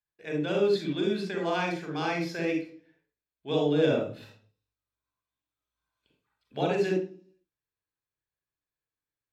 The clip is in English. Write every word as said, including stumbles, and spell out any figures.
and those who lose their lives for my sake will live. What is it